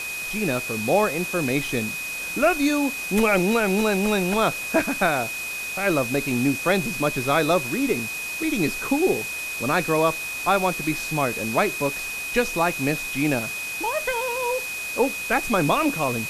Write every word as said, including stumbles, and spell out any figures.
Gina for more information. Love you! Mwah, mwah, mwah, mwah, mwah. I love making new friends as much as I love reading. Reading is cool. When I grow up, I want to be smart and write books just like Miss Gina. Marco! Oh, that's my mom calling.